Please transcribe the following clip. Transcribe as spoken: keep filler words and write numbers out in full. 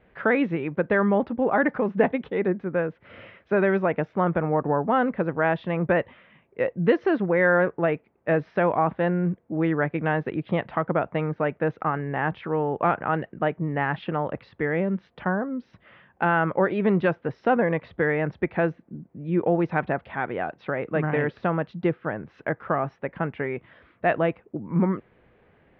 crazy, but there are multiple articles dedicated to this. So there was like a slump in World War One because of rationing. But this is where, like, as so often we recognize that you can't talk about things like this on natural, on, on like national experience terms, um, or even just the Southern experience, because you always have to have caveats, right? Like right. There's so much difference across the country that, like, m-